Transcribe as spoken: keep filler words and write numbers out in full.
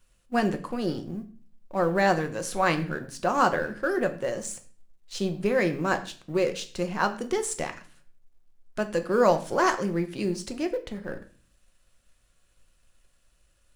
When the queen, or rather the swineherd's daughter, heard of this, she very much wished to have the distaff, but the girl flatly refused to give it to her.